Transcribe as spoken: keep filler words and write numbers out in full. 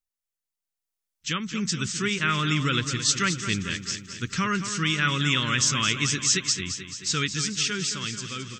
Jumping to the three-hourly relative strength index, the current three-hourly R S I is at sixty, so it doesn't show signs of over